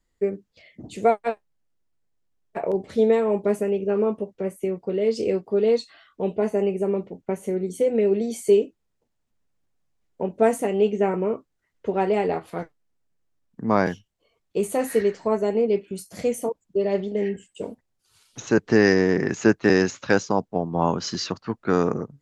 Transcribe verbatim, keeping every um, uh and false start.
que, tu vois, au primaire, on passe un examen pour passer au collège et au collège, on passe un examen pour passer au lycée, mais au lycée, on passe un examen pour aller à la fac. Ouais. Et ça, c'est les trois années les plus stressantes de la vie d'un étudiant. C'était, c'était stressant pour moi aussi, surtout que